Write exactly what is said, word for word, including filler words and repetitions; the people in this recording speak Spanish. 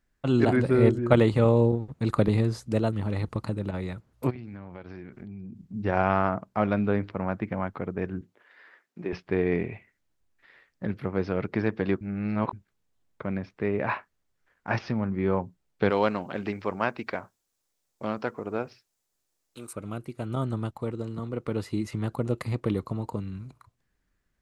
Qué La- risa, el sí. colegio, el colegio es de las mejores épocas de la vida. Uy, no, parce, mm, ya hablando de informática me acordé del- de este, el profesor que se peleó no, con este, ah, ah, se me olvidó, pero bueno, el de informática, ¿no te acordás? Informática, no, no me acuerdo el nombre, pero sí, sí me acuerdo que se peleó como con,